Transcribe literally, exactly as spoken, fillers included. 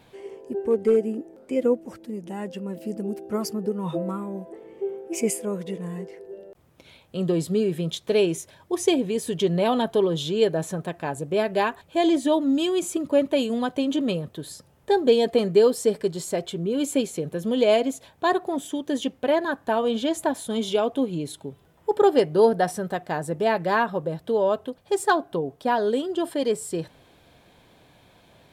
e poderem ter a oportunidade de uma vida muito próxima do normal. Isso é extraordinário. Em dois mil e vinte e três, o Serviço de Neonatologia da Santa Casa B H realizou mil e cinquenta e um atendimentos. Também atendeu cerca de sete mil e seiscentas mulheres para consultas de pré-natal em gestações de alto risco. O provedor da Santa Casa B H, Roberto Otto, ressaltou que, além de oferecer